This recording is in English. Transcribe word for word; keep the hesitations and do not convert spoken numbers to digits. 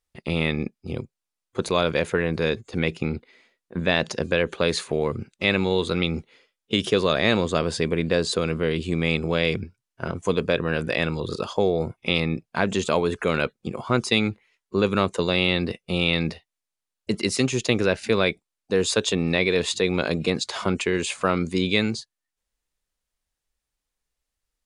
and, you know, puts a lot of effort into to making that a better place for animals. I mean, he kills a lot of animals, obviously, but he does so in a very humane way um, for the betterment of the animals as a whole. And I've just always grown up, you know, hunting, living off the land. And it, it's interesting because I feel like there's such a negative stigma against hunters from vegans.